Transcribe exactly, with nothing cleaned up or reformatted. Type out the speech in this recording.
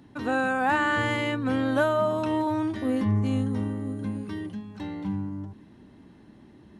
I'm alone with you.